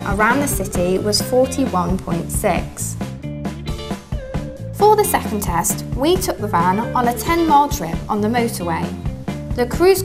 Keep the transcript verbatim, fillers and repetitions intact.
around the city was forty-one point six. For the second test, we took the van on a ten mile trip on the motorway. The cruise